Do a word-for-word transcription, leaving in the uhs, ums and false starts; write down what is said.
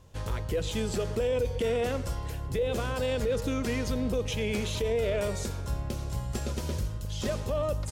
I guess she's a player again, divining mysteries and books she shares. She'll put